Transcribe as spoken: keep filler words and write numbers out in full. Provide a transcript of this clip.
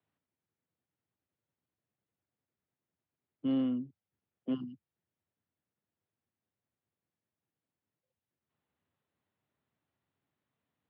हुँ, हुँ।